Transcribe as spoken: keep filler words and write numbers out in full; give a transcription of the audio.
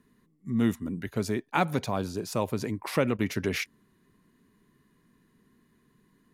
movement because it advertises itself as incredibly traditional.